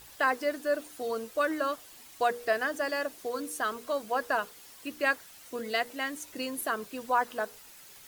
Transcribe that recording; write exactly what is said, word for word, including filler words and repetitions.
ताजेर जर फोन पडलो पडटना जाल्यार फोन सामको वता कित्याक फुडल्यांतल्यान स्क्रीन सामकी वाट लाग